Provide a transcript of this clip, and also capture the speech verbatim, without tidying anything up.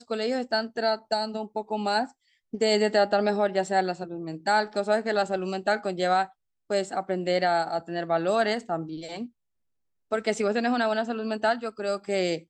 colegios están tratando un poco más de, de tratar mejor ya sea la salud mental, que sabes que la salud mental conlleva pues aprender a, a tener valores también, porque si vos tenés una buena salud mental, yo creo que